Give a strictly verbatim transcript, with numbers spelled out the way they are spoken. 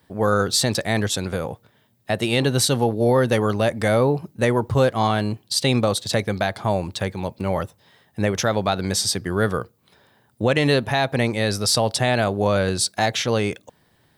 were sent to Andersonville. At the end of the Civil War, they were let go. They were put on steamboats to take them back home, take them up north, and they would travel by the Mississippi River. What ended up happening is the Sultana was actually